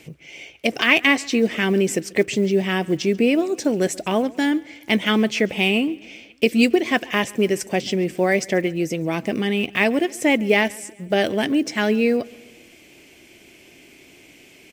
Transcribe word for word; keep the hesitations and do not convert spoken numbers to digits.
If I asked you how many subscriptions you have, would you be able to list all of them and how much you're paying? If you would have asked me this question before I started using Rocket Money, I would have said yes, but let me tell you,